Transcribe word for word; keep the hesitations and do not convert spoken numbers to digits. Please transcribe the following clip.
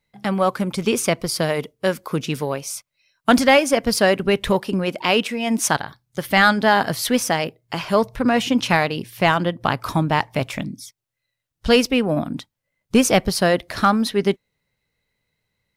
and welcome to this episode of Coogee Voice. On today's episode, we're talking with Adrienne Sutter, the founder of Swiss eight, a health promotion charity founded by combat veterans. Please be warned, this episode comes with a